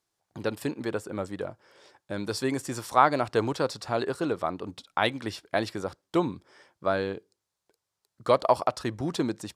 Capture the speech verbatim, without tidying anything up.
Und dann finden wir das immer wieder. Ähm, deswegen ist diese Frage nach der Mutter total irrelevant und eigentlich, ehrlich gesagt, dumm, weil Gott auch Attribute mit sich